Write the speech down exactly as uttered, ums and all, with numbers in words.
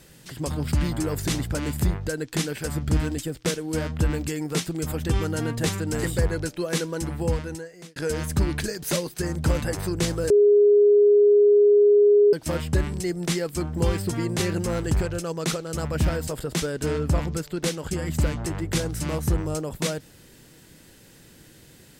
Ich mach einen Spiegel auf sie, nicht peinlich sieht deine Kinderscheiße bitte nicht ins Battle Rap, denn im Gegensatz zu mir versteht man deine Texte nicht. Im Battle bist du eine Mann gewordene Ehre, ist cool Clips aus dem Kontext zu nehmen. Quatsch, denn neben dir wirkt Mois so wie ein Ehrenmann. Ich könnte nochmal kontern, aber scheiß auf das Battle. Warum bist du denn noch hier? Ich zeig dir die Grenzen, mach's immer noch weit.